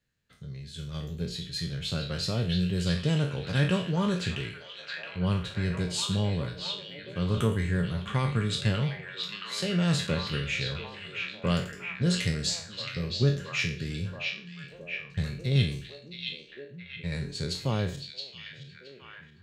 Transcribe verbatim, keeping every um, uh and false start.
Let me zoom out a little bit so you can see they're side by side, and it is identical, but I don't want it to be. I want it to be a bit smaller. If I look over here at my properties panel, same aspect ratio, but in this case, the width should be ten eighty, and it says five